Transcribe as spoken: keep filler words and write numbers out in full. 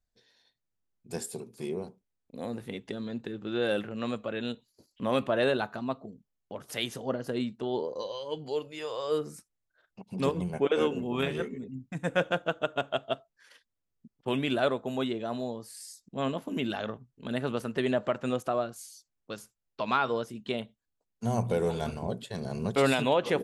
Destructiva. No, definitivamente, después del río no me paré, en- no me paré de la cama con, por seis horas ahí todo. Oh, por Dios, Yo ni no me puedo acuerdo cómo llegué. moverme. Fue un milagro cómo llegamos. Bueno, no fue un milagro. Manejas bastante bien, aparte no estabas, pues, tomado, así que. No, pero en la noche, en la noche Pero en la sí noche todo